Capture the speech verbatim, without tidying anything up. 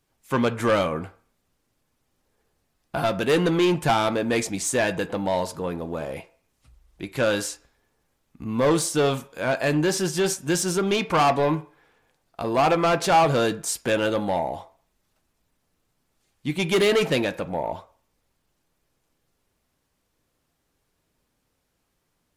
from a drone. Uh, but in the meantime, it makes me sad that the mall's going away, because most of, uh, and this is just, this is a me problem, a lot of my childhood spent at a mall. You could get anything at the mall.